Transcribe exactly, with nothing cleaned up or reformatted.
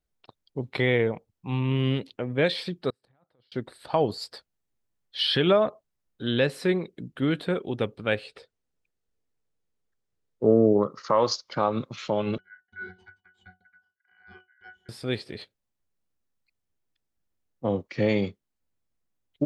Okay. Mm, wer schrieb das Theaterstück Faust? Schiller, Lessing, Goethe oder Brecht? Oh, Faust kam von. Das ist richtig. Okay.